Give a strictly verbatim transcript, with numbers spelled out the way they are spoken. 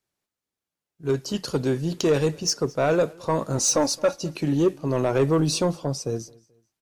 Le titre de vicaire épiscopal prend un sens particulier pendant la Révolution française.